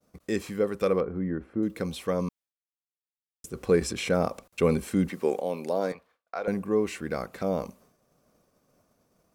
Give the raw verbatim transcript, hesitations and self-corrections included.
If you've ever thought about who your food comes from, it's the place to shop. Join the food people online at ungrocery dot com.